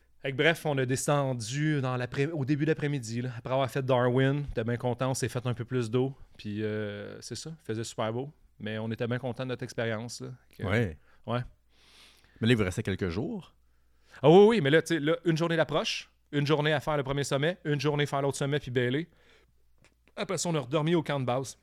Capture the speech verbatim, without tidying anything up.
Fait que bref, on a descendu dans au début d'après-midi. Là. Après avoir fait Darwin, on était bien content, on s'est fait un peu plus d'eau. Puis euh, c'est ça, il faisait super beau. Mais on était bien content de notre expérience. Oui. Ouais. Mais là, il vous restait quelques jours. Ah oui, oui, mais là, tu sais, là, une journée d'approche, une journée à faire le premier sommet, une journée à faire l'autre sommet, puis bêler. Après ça, on a redormi au camp de base.